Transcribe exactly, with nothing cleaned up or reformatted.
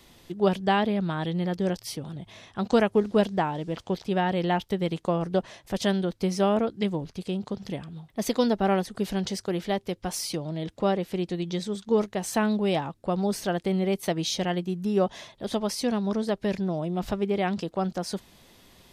Guardare e amare nell'adorazione, ancora quel guardare per coltivare l'arte del ricordo, facendo tesoro dei volti che incontriamo. La seconda parola su cui Francesco riflette è passione. Il cuore ferito di Gesù sgorga sangue e acqua, mostra la tenerezza viscerale di Dio, la sua passione amorosa per noi, ma fa vedere anche quanta sofferenza